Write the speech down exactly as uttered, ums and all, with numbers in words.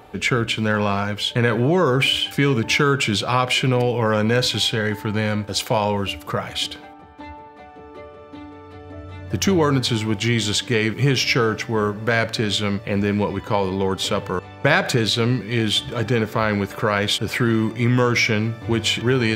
the church in their lives, and at worst, feel the church is optional or unnecessary for them as followers of Christ. The two ordinances which Jesus gave his church were baptism and then what we call the Lord's Supper. Baptism is identifying with Christ through immersion, which really